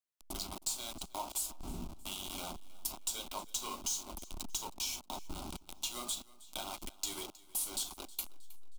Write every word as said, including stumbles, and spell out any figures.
concerned about the uh, turned on touch, touch. Do you want to, and I can do it first click.